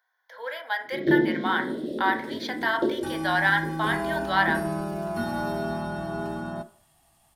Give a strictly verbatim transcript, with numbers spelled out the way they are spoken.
धोरे मंदिर का निर्माण आठवीं शताब्दी के दौरान पांड्यों द्वारा